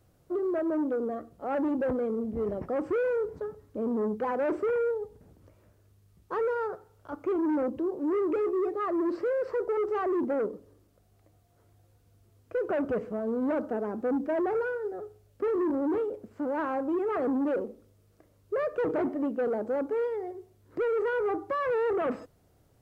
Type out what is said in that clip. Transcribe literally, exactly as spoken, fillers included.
Un moment donat, arribem d'una confiança, en un carrefour. Alors, aquell moto vingué dirà el sense contrariedad, que qualque fa l'atrapen per la mano, per una farà dirà en Déu. Ma que Petri que l'atraperen, pensava pareros.